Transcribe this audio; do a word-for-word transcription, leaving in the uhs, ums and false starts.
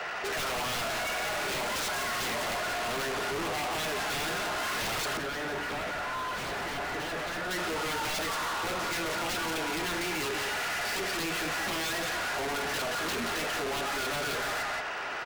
We kind of want to, you know, I like the blue hot line is done. You're in the cut. Frederick will be invited once again the final in the intermediate Six Nations five over Chelsea. Thanks for watching another